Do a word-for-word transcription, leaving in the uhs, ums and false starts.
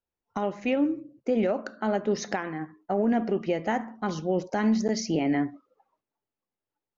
El film té lloc a la Toscana, a una propietat als voltants de Siena.